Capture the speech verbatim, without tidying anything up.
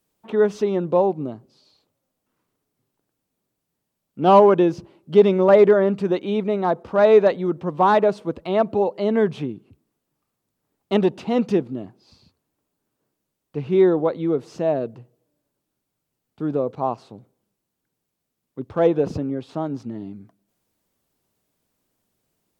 accuracy and boldness. No, it is getting later into the evening. I pray that you would provide us with ample energy and attentiveness to hear what you have said through the apostle. We pray this in your Son's name.